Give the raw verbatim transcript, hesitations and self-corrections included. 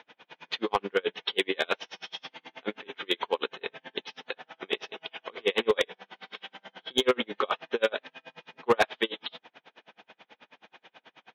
two hundred K B S M P three quality, which is amazing. Okay, anyway, here you got the graphic